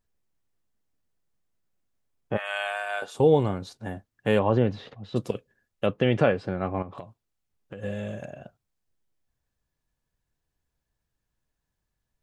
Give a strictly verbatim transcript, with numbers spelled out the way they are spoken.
ええ、そうなんですね。えー、初めて知った。ちょっとやってみたいですね、なかなか。ええ